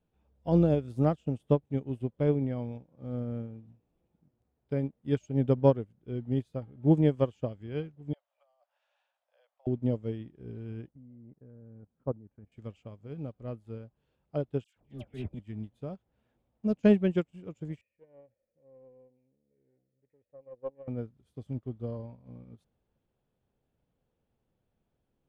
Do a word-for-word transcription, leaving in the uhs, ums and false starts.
One w znacznym stopniu uzupełnią te jeszcze niedobory w miejscach, głównie w Warszawie, głównie na południowej i wschodniej części Warszawy, na Pradze, ale też w innych dzielnicach. No, część będzie oczywiście wykorzystana w stosunku do